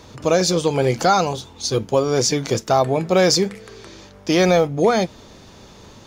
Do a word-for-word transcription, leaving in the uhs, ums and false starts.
Precios dominicanos, se puede decir que está a buen precio. Tiene buen